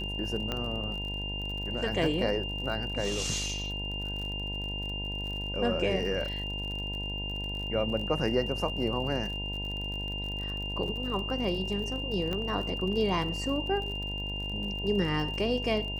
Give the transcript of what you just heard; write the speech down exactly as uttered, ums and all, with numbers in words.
Thủy sinh nó kiểu nó, nó ăn hết cây, nó ăn hết cây luôn. Rồi, ok. Rồi mình có thời gian chăm sóc nhiều không ha? Cũng không có thời gian chăm sóc nhiều lắm đâu, tại cũng đi làm suốt á. Ừ. Nhưng mà cái, cái